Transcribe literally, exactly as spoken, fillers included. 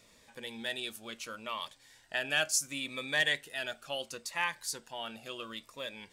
happening, many of which are not. And that's the mimetic and occult attacks upon Hillary Clinton